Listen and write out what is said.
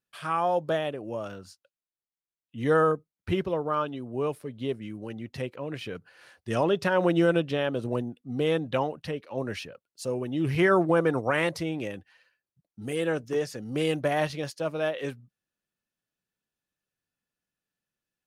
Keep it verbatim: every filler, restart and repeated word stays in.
how bad it was, your people around you will forgive you when you take ownership. The only time when you're in a jam is when men don't take ownership. So when you hear women ranting and men are this and men bashing and stuff like that, is